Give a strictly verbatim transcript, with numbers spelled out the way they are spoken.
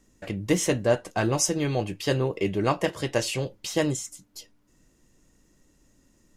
Dès cette date à l'enseignement du piano et de l'interprétation pianistique.